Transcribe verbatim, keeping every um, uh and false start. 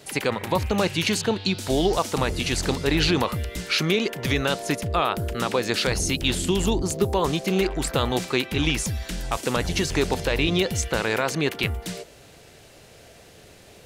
в автоматическом и полуавтоматическом режимах. Шмель двенадцать А на базе шасси Isuzu с дополнительной установкой лис. Автоматическое повторение старой разметки.